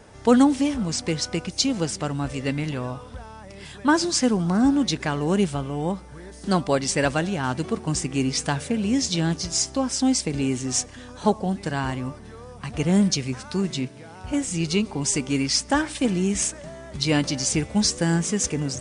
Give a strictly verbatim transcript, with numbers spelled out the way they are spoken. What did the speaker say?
por não vermos perspectivas para uma vida melhor. Mas um ser humano de calor e valor não pode ser avaliado por conseguir estar feliz diante de situações felizes. Ao contrário, a grande virtude reside em conseguir estar feliz diante de circunstâncias que nos